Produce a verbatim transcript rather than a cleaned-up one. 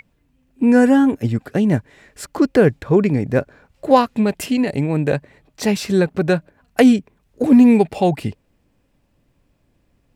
ꯉꯔꯥꯡ ꯑꯌꯨꯛ ꯑꯩꯅ ꯁ꯭ꯀꯨꯇꯔ ꯊꯧꯔꯤꯉꯩꯗ ꯀ꯭ꯋꯥꯛ ꯃꯊꯤꯅ ꯑꯩꯉꯣꯟꯗ ꯆꯥꯏꯁꯤꯜꯂꯛꯄꯗ ꯑꯩ ꯑꯣꯅꯤꯡꯕ ꯐꯥꯎꯈꯤ꯫